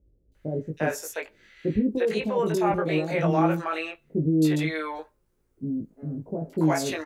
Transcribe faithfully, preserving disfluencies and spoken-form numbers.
That's just like, the people at the top are being paid a lot of money to do question